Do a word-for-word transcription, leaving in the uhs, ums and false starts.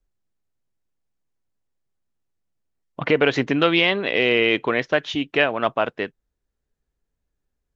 Ok, pero si entiendo bien, eh, con esta chica, bueno, aparte